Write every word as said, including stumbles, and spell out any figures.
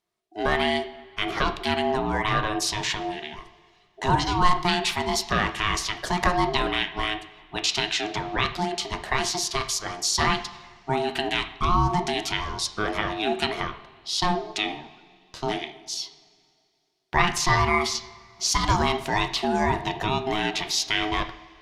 money, and help getting the word out on social media. Go to the webpage for this podcast and click on the donate link, which takes you directly to the Crisis Text Line site, where you can get all the details on how you can help. So do, please. Brightsiders, settle in for a tour of the golden age of stand-up